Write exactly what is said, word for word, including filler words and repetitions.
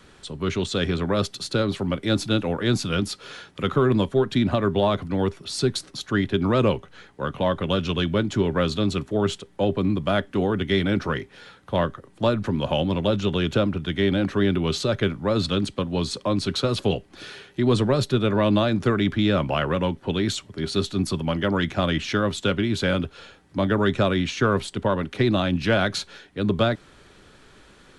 So officials say his arrest stems from an incident or incidents that occurred on the fourteen hundred block of North sixth Street in Red Oak, where Clark allegedly went to a residence and forced open the back door to gain entry. Clark fled from the home and allegedly attempted to gain entry into a second residence but was unsuccessful. He was arrested at around nine thirty p.m. by Red Oak police with the assistance of the Montgomery County Sheriff's deputies and Montgomery County Sheriff's Department K nine Jacks in the back.